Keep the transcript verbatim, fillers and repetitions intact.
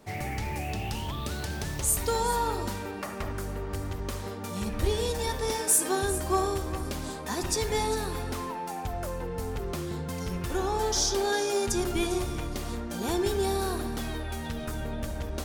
Сто непринятых звонков от тебя. Ты прошлое теперь для меня.